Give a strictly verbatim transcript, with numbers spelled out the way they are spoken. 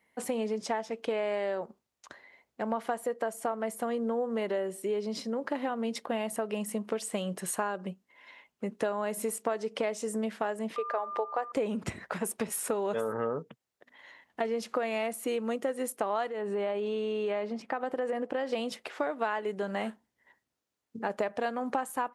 Assim, a gente acha que é, é uma faceta só, mas são inúmeras e a gente nunca realmente conhece alguém cem por cento, sabe? Então, esses podcasts me fazem ficar um pouco atenta com as pessoas. Uhum. A gente conhece muitas histórias e aí a gente acaba trazendo pra gente o que for válido, né? Até para não passar